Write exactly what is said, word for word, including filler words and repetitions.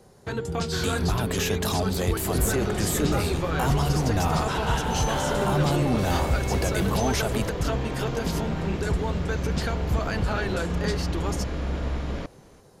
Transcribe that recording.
Die magische Traumwelt von Cirque du Soleil. Amaluna. Amaluna unter dem Grand Chapitre. Trabi grad erfunden, der One Battle Cup war ein Highlight, echt, du hast